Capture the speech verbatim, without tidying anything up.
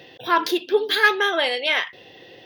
ความคิดพลุ่งพล่านมากเลยนะเนี่ย